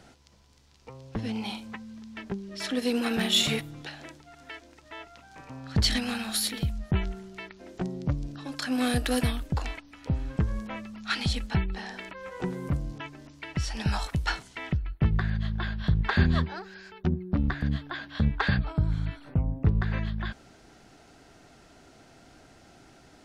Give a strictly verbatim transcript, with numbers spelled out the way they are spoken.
Venez, soulevez-moi ma jupe. Retirez-moi mon slip. Rentrez-moi un doigt dans le cou. Oh, n'ayez pas peur. Ça ne mord pas.